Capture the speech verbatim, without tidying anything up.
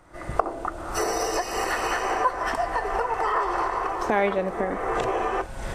Sorry, Jennifer.